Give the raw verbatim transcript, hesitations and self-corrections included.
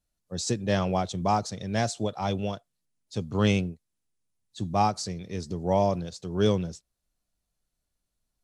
or sitting down watching boxing. And that's what I want to bring to boxing, is the rawness, the realness.